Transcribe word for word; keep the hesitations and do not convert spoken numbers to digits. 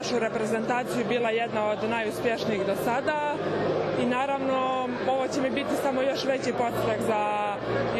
Našu reprezentaciju bila jedna od najuspješnijih do sada i naravno ovo će mi biti samo još veći podstrek za